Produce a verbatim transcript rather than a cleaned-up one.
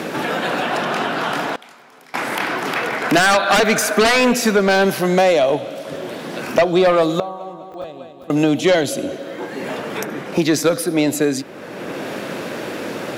Now, I've explained to the man from Mayo that we are a long way from New Jersey. He just looks at me and says,